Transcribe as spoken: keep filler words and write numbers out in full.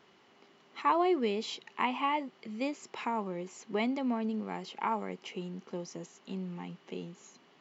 How I wish I had these powers when the morning rush hour train closes in my face.